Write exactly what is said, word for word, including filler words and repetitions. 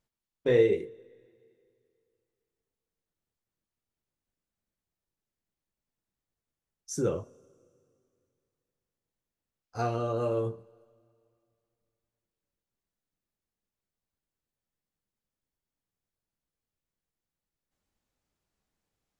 被是哦，呃，